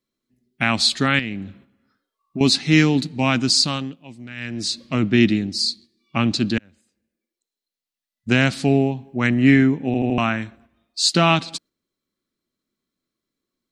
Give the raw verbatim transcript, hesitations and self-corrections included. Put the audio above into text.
our straying, was healed by the Son of Man's obedience unto death. Therefore, when you or I start to